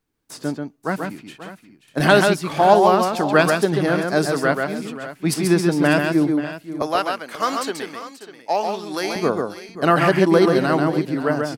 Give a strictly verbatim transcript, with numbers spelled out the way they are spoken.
Refuge. And how does he call us to rest in him as the refuge? We see this in Matthew eleven. Come to me, all who labor and are heavy laden, and I will give you rest.